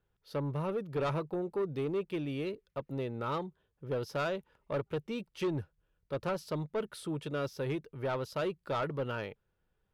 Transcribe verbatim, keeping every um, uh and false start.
संभावित ग्राहकों को देने के लिए अपने नाम, व्यवसाय और प्रतीक चिह्न तथा संपर्क सूचना सहित व्यावसायिक कार्ड बनाएँ।